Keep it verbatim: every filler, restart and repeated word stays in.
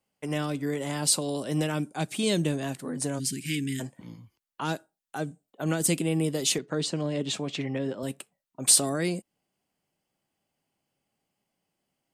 now you're an asshole. And then I, I P M'd him afterwards and I was like, hey man, mm. I, I, I'm not taking any of that shit personally. I just want you to know that like, I'm sorry.